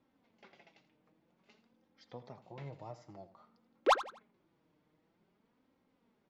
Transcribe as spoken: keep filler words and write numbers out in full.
Что такое басмок?